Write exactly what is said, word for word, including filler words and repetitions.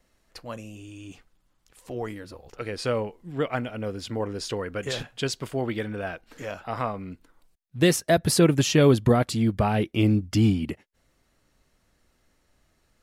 twenty-four years old. Okay, so I know there's more to this story, but yeah. just before we get into that, yeah. Um, this episode of the show is brought to you by Indeed.